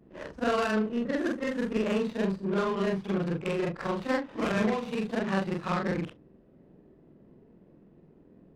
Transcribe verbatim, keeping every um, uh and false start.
So um, this is this is the ancient known instrument of Gaelic culture. Right. And one chieftain has his harder